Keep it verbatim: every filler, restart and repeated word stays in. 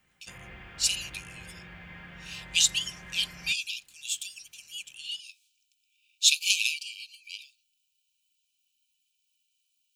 sagde de øre. Hvis nogen end mener at kunne stole på noget øre, så kan jeg det endnu mere.